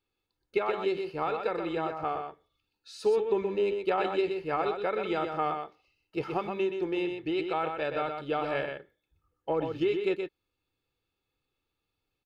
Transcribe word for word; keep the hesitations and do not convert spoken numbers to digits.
क्या ये ख्याल कर लिया था, सो तुमने क्या ये ख्याल कर लिया था कि हमने तुम्हें बेकार पैदा किया है और ये कि